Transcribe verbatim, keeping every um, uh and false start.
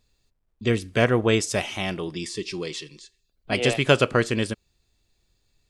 there's better ways to handle these situations. Like, yeah. just because a person isn't